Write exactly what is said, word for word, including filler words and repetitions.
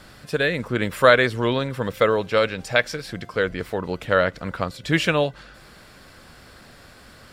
today, including Friday's ruling from a federal judge in Texas who declared the Affordable Care Act unconstitutional,